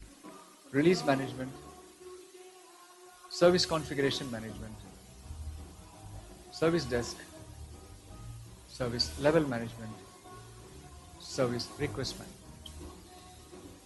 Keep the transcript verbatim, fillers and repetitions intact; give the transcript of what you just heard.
release management, service configuration management, service desk, service level management, service request management.